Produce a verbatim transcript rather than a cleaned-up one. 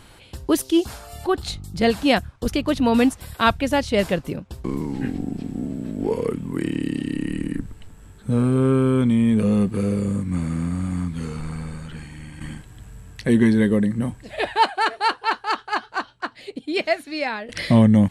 उसकी कुछ झलकियां, उसके कुछ मोमेंट्स आपके साथ शेयर करती हूँ। Are you guys recording? No. Yes, we are. Oh no.